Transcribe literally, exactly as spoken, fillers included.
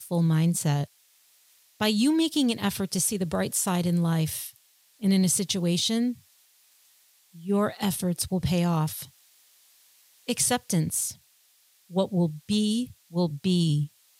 mindset. By you making an effort to see the bright side in life and in a situation, your efforts will pay off. Acceptance. What will be, will be.